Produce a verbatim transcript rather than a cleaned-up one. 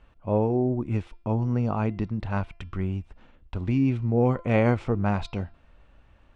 Oh, if only I didn't have to breathe, to leave more air for Master.